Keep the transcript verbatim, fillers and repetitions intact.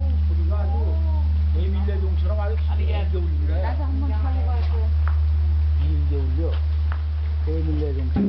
소리가 아주 에밀레동처럼 아주 길게 울리네. 나도 한번 타고 갈 거야. 길게 울려. 에밀레동처럼.